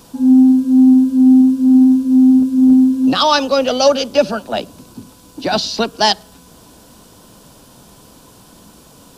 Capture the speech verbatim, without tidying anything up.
Now I'm going to load it differently. Just slip that